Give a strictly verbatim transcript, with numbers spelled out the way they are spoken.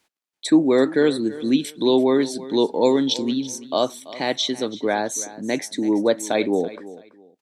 Two workers with leaf blowers blow orange leaves off patches of grass next to a wet sidewalk.